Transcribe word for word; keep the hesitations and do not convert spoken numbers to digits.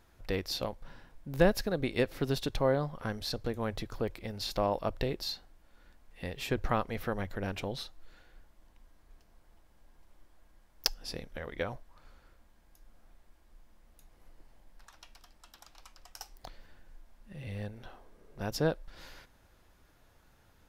updates. So that's going to be it for this tutorial. I'm simply going to click Install Updates. It should prompt me for my credentials. Let's see, there we go. And that's it.